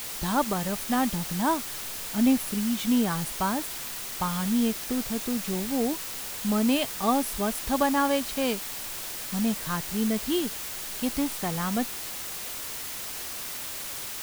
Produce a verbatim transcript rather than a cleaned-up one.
બધા બરફના ઢગલા અને ફ્રીજની આસપાસ પાણી એકઠું થતું જોવું મને અસ્વસ્થ બનાવે છે. મને ખાતરી નથી કે તે સલામત